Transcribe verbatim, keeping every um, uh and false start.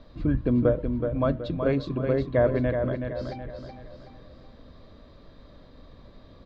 full timber, timber much priced by cabinet makers.